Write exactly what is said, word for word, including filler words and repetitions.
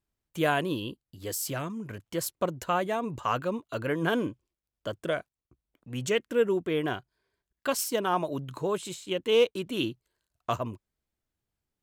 नृत्यानि यस्यां नृत्यस्पर्धायां भागम् अगृह्णन् तत्र विजेतृरूपेण कस्य नाम उद्घोषिष्यते इति अहं